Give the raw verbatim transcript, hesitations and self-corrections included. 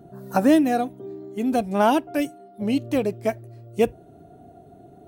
அதே நேரம் இந்த நாட்டை மீட்டெடுக்க எத்